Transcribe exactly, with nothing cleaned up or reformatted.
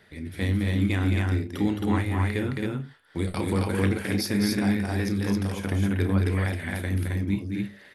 يعني فاهم، يجي عند تون معين كده ويأفور بقى، بيخليك تحس إن أنت لازم لازم تشرب النبي دلوقتي حالا، فاهم فاهم قصدي؟